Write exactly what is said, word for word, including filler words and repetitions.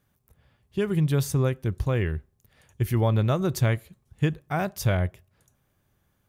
Here we can just select the player. If you want another tag, hit Add Tag.